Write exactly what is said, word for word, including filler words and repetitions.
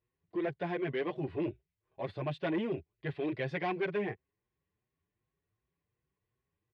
کو لگتا ہے میں بے وقوف ہوں اور سمجھتا نہیں ہوں کہ فون کیسے کام کرتے ہیں؟